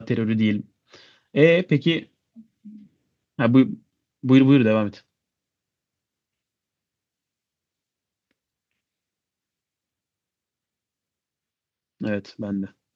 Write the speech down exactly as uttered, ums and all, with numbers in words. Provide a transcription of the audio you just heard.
terörü diyelim. E peki ha, bu, buyur buyur devam et. Evet ben de.